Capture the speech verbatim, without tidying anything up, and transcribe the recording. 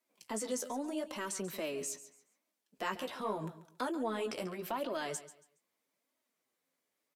as it is only a passing phase. Back at home, unwind and revitalize